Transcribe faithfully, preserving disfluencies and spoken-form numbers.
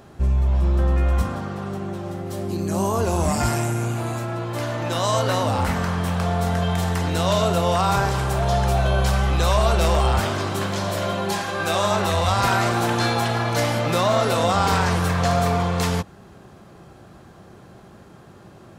Y no lo hay, no lo hay, no lo hay, no lo hay, no lo hay, no lo hay.